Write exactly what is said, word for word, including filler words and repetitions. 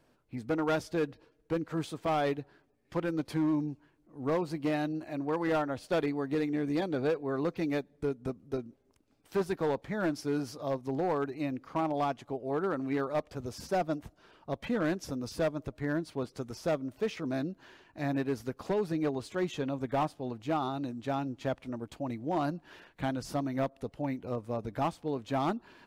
He's been arrested, been crucified, put in the tomb, rose again, and where we are in our study, we're getting near the end of it, we're looking at the, the, the physical appearances of the Lord in chronological order, and we are up to the seventh appearance, and the seventh appearance was to the seven fishermen, and it is the closing illustration of the Gospel of John in John chapter number twenty-one, kind of summing up the point of uh, the Gospel of John.